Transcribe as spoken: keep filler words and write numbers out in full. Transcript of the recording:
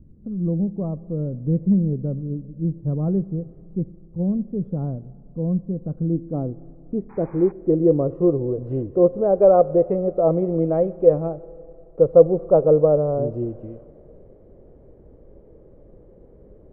लोगों को आप देखेंगे इस हवाले से कि कौन से शायर, कौन से तख्लीक़कार किस तख्लीक़ के लिए मशहूर हुए जी। तो उसमें अगर आप देखेंगे तो अमीर मीनाई के यहाँ तसव्वुफ़ का गलबा रहा है जी जी।